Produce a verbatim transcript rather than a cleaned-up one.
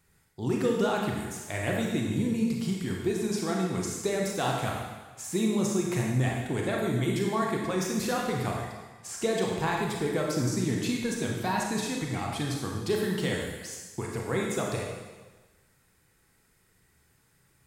Legal documents and everything you need to keep your business running with Stamps dot com. Seamlessly connect with every major marketplace and shopping cart. Schedule package pickups and see your cheapest and fastest shipping options from different carriers with the rates updated.